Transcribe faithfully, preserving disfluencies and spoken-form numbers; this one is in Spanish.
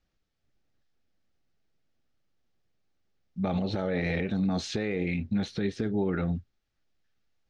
Vamos a ver, no sé, no estoy seguro.